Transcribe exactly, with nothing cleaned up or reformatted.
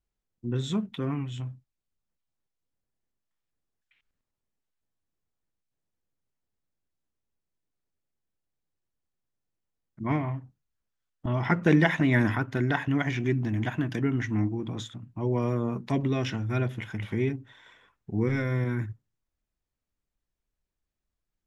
بالظبط، اه بالظبط. اه اه حتى اللحن، يعني حتى اللحن وحش جدا، اللحن تقريبا مش موجود اصلا، هو طبلة شغالة في الخلفية و